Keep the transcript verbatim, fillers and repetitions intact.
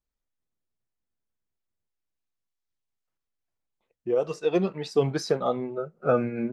Ja, das erinnert mich so ein bisschen an ähm,